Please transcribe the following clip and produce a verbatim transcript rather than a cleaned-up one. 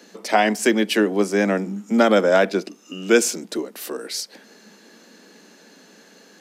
time signature it was in or none of that. I just listened to it first.